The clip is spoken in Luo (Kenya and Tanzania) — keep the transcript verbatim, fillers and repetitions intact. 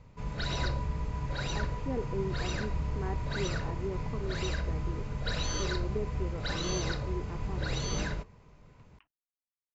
Achiel ewi abich mar piero ariyo komedi pradek, to mede piero ang'wen en apar gariyo.